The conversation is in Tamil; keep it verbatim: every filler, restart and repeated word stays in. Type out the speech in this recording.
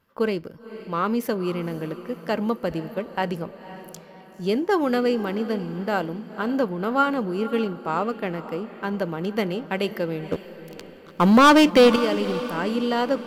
குறைவு. மாமிச உயிரினங்களுக்கு கர்ம பதிவுகள் அதிகம். எந்த உணவை மனிதன் உண்டாலும் அந்த உணவான உயிர்களின் பாவ கணக்கை அந்த மனிதனே அடைக்க வேண்டும். அம்மாவை தேடி அலையும் தாயில்லாத